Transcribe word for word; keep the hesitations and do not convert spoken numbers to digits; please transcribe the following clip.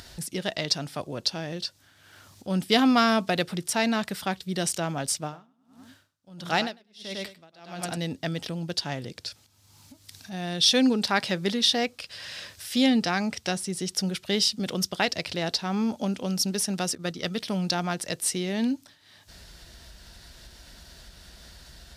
ihre Eltern verurteilt. Und wir haben mal bei der Polizei nachgefragt, wie das damals war. Und Rainer Willischek war damals an den Ermittlungen beteiligt. Äh, schönen guten Tag, Herr Willischek. Vielen Dank, dass Sie sich zum Gespräch mit uns bereit erklärt haben und uns ein bisschen was über die Ermittlungen damals erzählen.